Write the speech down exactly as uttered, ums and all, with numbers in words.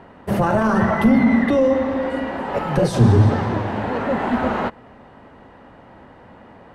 Farà tutto da solo.